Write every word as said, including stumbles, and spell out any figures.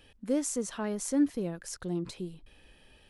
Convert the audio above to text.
"This is Hyacinthia," exclaimed he.